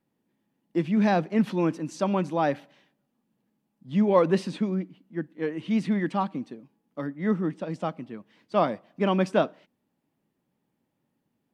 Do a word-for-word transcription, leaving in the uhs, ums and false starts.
If you have influence in someone's life, you are, this is who you're, he's who you're talking to. Or you're who he's talking to. Sorry, I'm getting all mixed up.